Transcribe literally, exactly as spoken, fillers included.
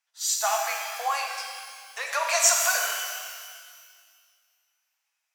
Stopping point? Then go get some food.